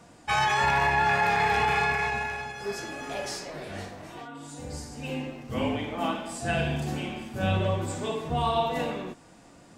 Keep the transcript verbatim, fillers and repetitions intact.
Who's next? Sixteen, going on seventeen, fellows will fall in